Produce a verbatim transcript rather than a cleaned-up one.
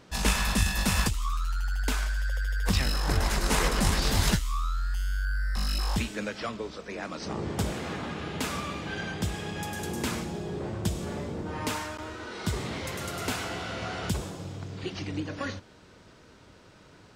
Deep in the jungles of the Amazon. Think you can be the first?